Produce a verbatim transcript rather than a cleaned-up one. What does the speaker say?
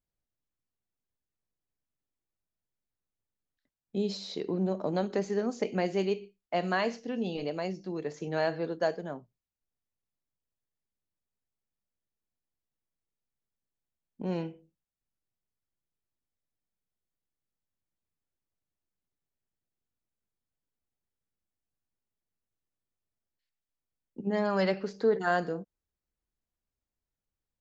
Ixi, o, no- o nome do tecido eu não sei, mas ele é mais pro ninho, ele é mais duro, assim, não é aveludado, não. Hum, não, ele é costurado.